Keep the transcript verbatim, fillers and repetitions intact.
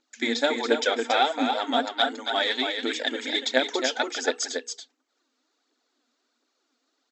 Später wurde Dschafar Muhammad an-Numayri durch einen Militärputsch abgesetzt.